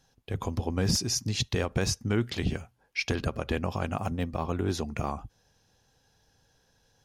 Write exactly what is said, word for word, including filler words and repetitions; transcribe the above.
Der Kompromiss ist nicht der bestmögliche, stellt aber dennoch eine annehmbare Lösung dar.